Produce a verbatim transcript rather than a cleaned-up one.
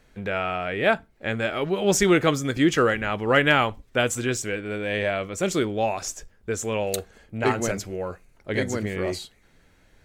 And uh, yeah, and that, we'll see what it comes in the future right now. But right now, that's the gist of it. That they have essentially lost this little nonsense war against the community. For us.